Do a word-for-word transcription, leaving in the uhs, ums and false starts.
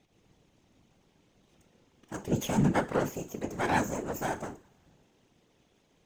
Отвечай на вопрос, я тебе два раза его задал.